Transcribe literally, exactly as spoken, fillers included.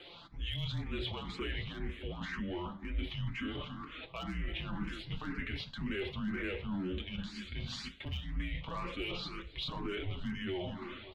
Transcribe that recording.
using this website again for sure in the future. I mean, if, you're, if I think it's two and a half, three and a half year old, it's, it's a pretty unique process so that the video